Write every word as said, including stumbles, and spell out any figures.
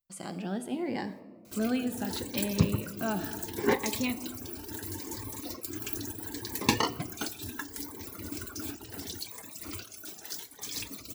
Los Angeles area. Lily is such a, ugh, I, I can't.